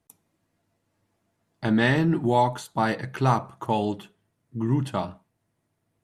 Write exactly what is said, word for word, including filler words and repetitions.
A man walks by a club called Gruta.